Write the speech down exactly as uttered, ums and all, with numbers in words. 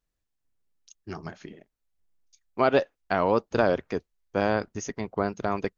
No me fijé. Vamos a ver a otra, a ver qué tal. Dice que encuentra donde